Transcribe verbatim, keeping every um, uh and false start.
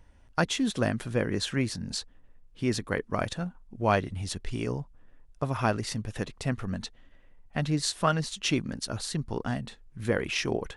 I choose Lamb for various reasons. He is a great writer, wide in his appeal, of a highly sympathetic temperament, and his finest achievements are simple and very short.